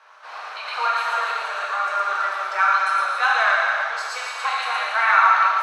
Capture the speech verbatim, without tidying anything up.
It collects fluid because it runs over the rift and down into a gutter, which dips pipes underground.